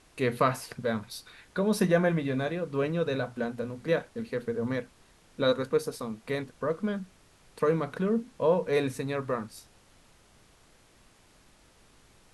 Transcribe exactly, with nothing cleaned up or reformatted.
Qué fácil, veamos. ¿Cómo se llama el millonario dueño de la planta nuclear, el jefe de Homero? Las respuestas son Kent Brockman, Troy McClure o el señor Burns.